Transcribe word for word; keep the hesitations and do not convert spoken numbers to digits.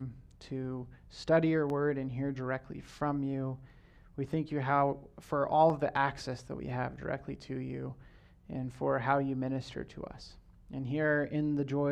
to study your word and hear directly from you. We thank you how for all of the access that we have directly to you and for how you minister to us. And here in the joy